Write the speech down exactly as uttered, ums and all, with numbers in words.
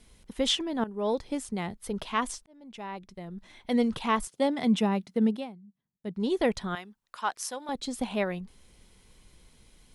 The fisherman unrolled his nets and cast them and dragged them, and then cast them and dragged them again, but neither time caught so much as a herring.